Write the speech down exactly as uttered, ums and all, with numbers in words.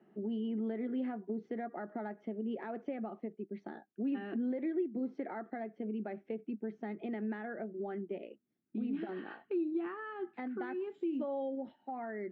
we literally have boosted up our productivity. I would say about fifty percent. We've uh, literally boosted our productivity by fifty percent in a matter of one day. We've yeah, done that. Yeah, it's and crazy. That's so hard.